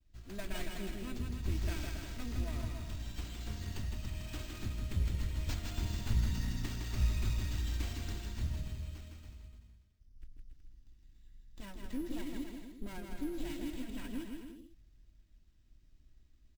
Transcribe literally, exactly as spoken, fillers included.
là đài truyền thanh thị xã Đông Hòa. Chào khán giả, mời khán giả theo dõi.